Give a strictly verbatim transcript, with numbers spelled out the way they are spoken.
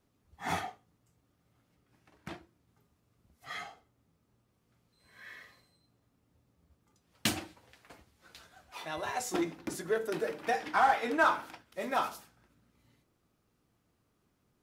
Now, lastly, it's the grip of the that. All right, enough, enough.